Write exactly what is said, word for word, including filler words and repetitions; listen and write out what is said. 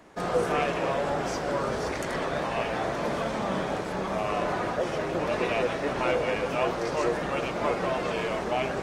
Highway is out towards where they park all the uh, riders.